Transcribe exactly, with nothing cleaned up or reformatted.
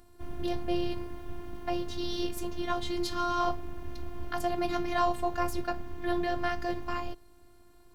เบี่ยงเบนไปที่สิ่งที่เราชื่นชอบอาจจะไม่ทำให้เราโฟกัสอยู่กับเรื่องเดิมมากเกินไป